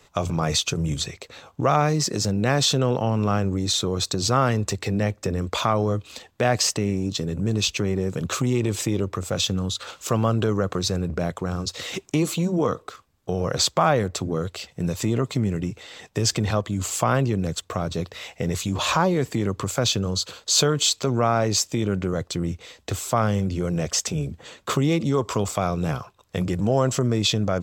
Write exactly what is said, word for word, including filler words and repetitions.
of Maestro Music. Rise is a national online resource designed to connect and empower backstage and administrative and creative theater professionals from underrepresented backgrounds. If you work or aspire to work in the theater community, this can help you find your next project. And if you hire theater professionals, search the Rise Theater Directory to find your next team. Create your profile now and get more information by